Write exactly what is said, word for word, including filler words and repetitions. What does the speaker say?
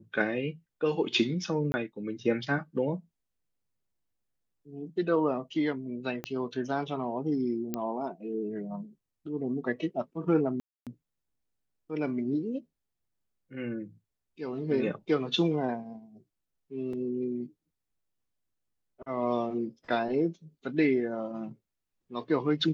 cái cơ hội chính sau này của mình thì làm sao, đúng không? Ừm, biết đâu là khi mà mình dành nhiều thời gian cho nó thì nó lại, ờ, đưa đến một cái kết quả tốt hơn là hơn là mình nghĩ ấy, Ừm, kiểu như mình thế. hiểu. Kiểu, nói chung là, ừm, ờ, cái vấn đề, ờ, nó, kiểu, hơi chung